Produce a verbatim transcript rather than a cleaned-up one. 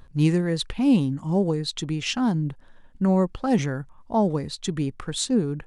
Neither is pain always to be shunned, nor pleasure always to be pursued.